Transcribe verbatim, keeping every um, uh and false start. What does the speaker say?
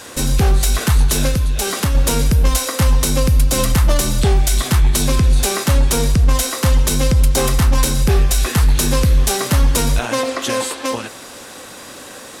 I just wanna